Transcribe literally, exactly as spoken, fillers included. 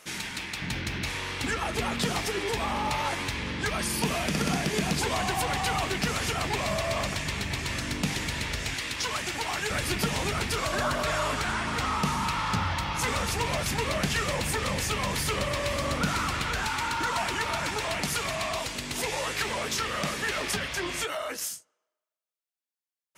You're the guilty one. You're sleeping. You're trying to find out the good and bad. Trying to find it until the day. This must make you feel so sad. I hate myself. For contributing to this.